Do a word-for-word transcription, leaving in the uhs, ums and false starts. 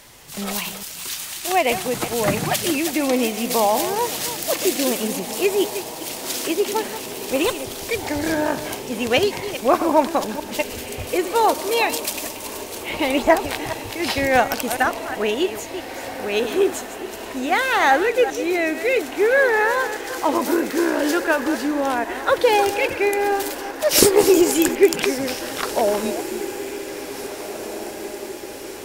Away. What a good boy. What are you doing, Izzy Ball? What are you doing, Izzy? Izzy, Izzy, come on. Ready up. Good girl. Izzy, wait. Whoa. Izzy Ball, come here. Ready up. Good girl. Okay, stop. Wait. Wait. Yeah, look at you. Good girl. Oh, good girl. Look how good you are. Okay, good girl. That's Izzy. Good girl. Oh,